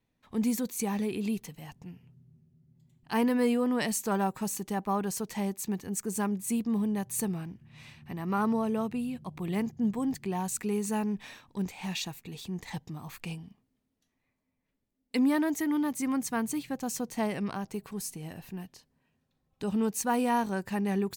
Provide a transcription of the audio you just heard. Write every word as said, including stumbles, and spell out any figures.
und die soziale Elite wehrten. Eine Million U S-Dollar kostet der Bau des Hotels mit insgesamt siebenhundert Zimmern, einer Marmorlobby, opulenten Buntglasgläsern und herrschaftlichen Treppenaufgängen. Im Jahr neunzehnhundertsiebenundzwanzig wird das Hotel im Art Deco-Stil eröffnet. Doch nur zwei Jahre kann der Luxus